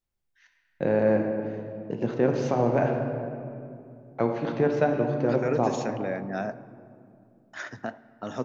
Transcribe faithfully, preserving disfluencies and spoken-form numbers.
آه الاختيارات الصعبة بقى، أو في اختيار سهل واختيارات الاختيارات صعبة. السهلة يعني ع- هنحط